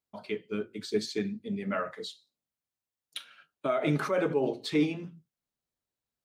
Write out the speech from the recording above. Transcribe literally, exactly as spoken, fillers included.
market that exists in, in the Americas. Uh, incredible team,